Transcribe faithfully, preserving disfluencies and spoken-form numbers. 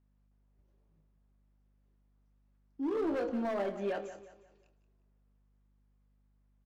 Ну вот молодец.